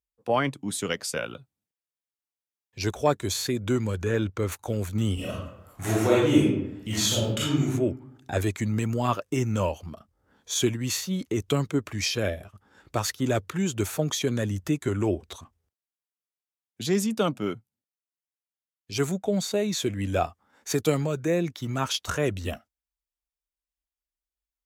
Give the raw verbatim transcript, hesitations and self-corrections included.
PowerPoint ou sur Excel? Je crois que ces deux modèles peuvent convenir. Vous voyez, ils sont tout nouveaux, avec une mémoire énorme. Celui-ci est un peu plus cher, parce qu'il a plus de fonctionnalités que l'autre. J'hésite un peu. Je vous conseille celui-là. C'est un modèle qui marche très bien.